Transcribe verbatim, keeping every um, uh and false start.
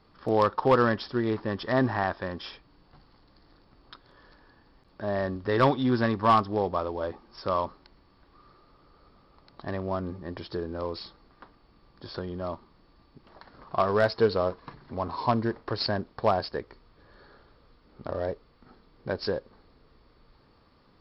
for quarter inch, three eighths inch, and half inch. And they don't use any bronze wool, by the way, so anyone interested in those, just so you know. Our arresters are one hundred percent plastic. Alright, that's it.